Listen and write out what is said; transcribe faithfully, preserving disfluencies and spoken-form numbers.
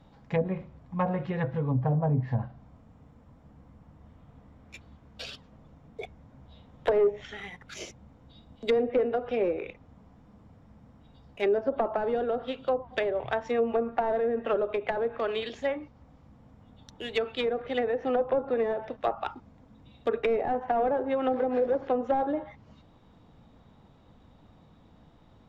¿Qué le, más le quieres preguntar, Marixa? Pues yo entiendo que, que no es su papá biológico, pero ha sido un buen padre dentro de lo que cabe con Ilse. Y yo quiero que le des una oportunidad a tu papá, porque hasta ahora ha sido un hombre muy responsable.